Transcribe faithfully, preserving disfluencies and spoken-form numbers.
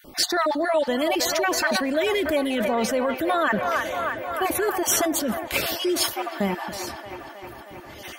external world and any stressors related to any of those, they were gone. I felt a sense of peacefulness.